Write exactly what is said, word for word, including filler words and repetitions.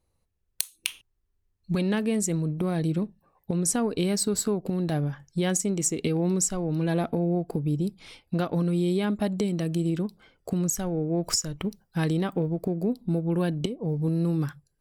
Bwe nagenze mu ddwaliro, omusawo eyasoose okundaba yansindise ew'omusawo omulala owookubiri nga ono ye yampadde endagiriro ku musawo owookusatu alina obukugu mu bulwadde obunnuma.